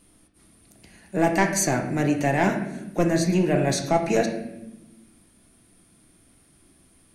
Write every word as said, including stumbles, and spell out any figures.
La taxa meritarà quan es lliuren les còpies